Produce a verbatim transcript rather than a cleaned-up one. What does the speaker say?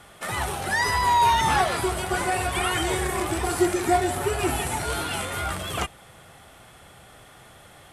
Masuki bendera terakhir, memasuki garis finish.